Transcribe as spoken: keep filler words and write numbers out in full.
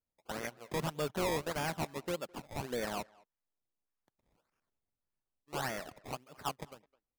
ตัวทำเบอร์เกอร์ด้วยนะทำเบอร์เกอร์แบบทุกคนเลยครับไม่ทำทำเหมือน